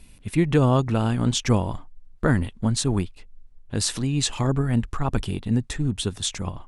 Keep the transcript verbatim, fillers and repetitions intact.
If your dog lie on straw, burn it once a week, as fleas harbor and propagate in the tubes of the straw.